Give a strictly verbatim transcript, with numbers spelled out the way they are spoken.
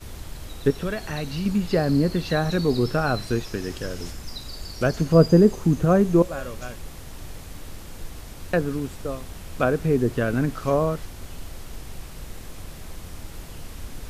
به طور عجیبی جمعیت شهر بوگوتا افزایش پیدا کرده و تو فاصله کوتاهی دو برابر از روستا برای پیدا کردن کار